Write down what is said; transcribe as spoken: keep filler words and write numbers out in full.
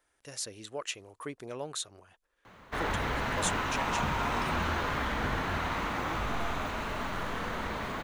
Dare say he's watching or creeping along somewhere. Thought to make a possible change.